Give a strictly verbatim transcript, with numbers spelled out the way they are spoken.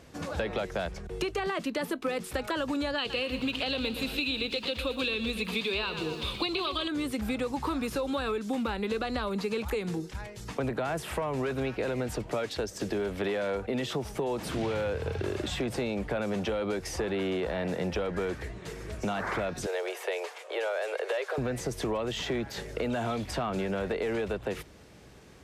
Like like that. Titala tita spreads taqala kunyakata rhythmic elements ifikile tekuthothwebula music video yabo. Kwendiwa kwalo music video kukhombisa umoya welibumbano lebanawo njengeliqembu. When the guys from Rhythmic Elements approached us to do a video, initial thoughts were shooting kind of in Joburg City and in Joburg nightclubs and everything, you know, and they convinced us to rather shoot in their hometown, you know, the area that they